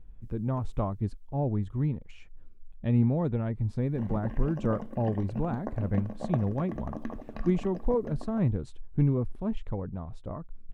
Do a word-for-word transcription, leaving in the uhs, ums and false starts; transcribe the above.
that nostoc is always greenish, any more than I can say that blackbirds are always black, having seen a white one. We shall quote a scientist who knew a flesh-colored nostoc